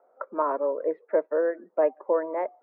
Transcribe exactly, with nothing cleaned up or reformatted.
model is preferred by Cornet